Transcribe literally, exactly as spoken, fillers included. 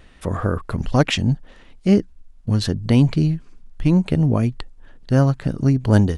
For her complexion, it was a dainty pink and white, delicately blended.